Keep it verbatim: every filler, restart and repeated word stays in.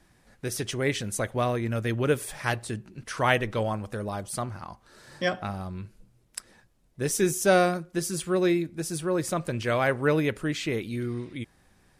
the situation. It's like, well, you know, they would have had to try to go on with their lives somehow. Yeah. Um, this is uh, this is really this is really something, Joe. I really appreciate you.